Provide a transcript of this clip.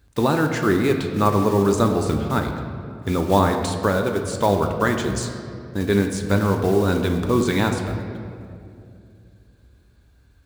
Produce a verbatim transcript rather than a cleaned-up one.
The latter tree it not a little resembles in height, in the wide spread of its stalwart branches, and in its venerable and imposing aspect.